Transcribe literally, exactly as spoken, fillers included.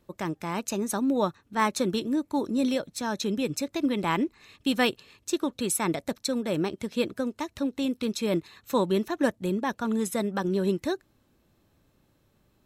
cảng cá tránh gió mùa và chuẩn bị ngư cụ nhiên liệu cho chuyến biển trước Tết Nguyên đán. Vì vậy, Chi cục Thủy sản đã tập trung đẩy mạnh thực hiện công tác thông tin tuyên truyền, phổ biến pháp luật đến bà con ngư dân bằng nhiều hình thức.